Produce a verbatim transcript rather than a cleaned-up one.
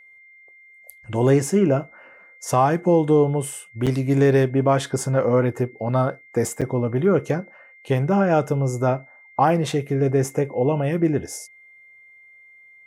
Dolayısıyla sahip olduğumuz bilgileri bir başkasına öğretip ona destek olabiliyorken kendi hayatımızda aynı şekilde destek olamayabiliriz.